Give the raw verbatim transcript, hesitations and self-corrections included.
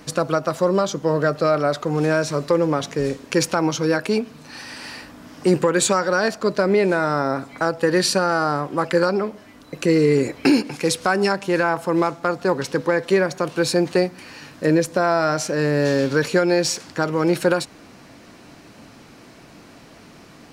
Esta plataforma, supongo que a todas las comunidades autónomas que, que estamos hoy aquí. Y por eso agradezco también a, a Teresa Baquedano que, que España quiera formar parte o que este pueda, quiera estar presente en estas eh, regiones carboníferas.